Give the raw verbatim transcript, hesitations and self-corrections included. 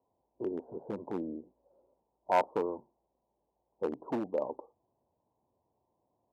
is to simply offer a tool belt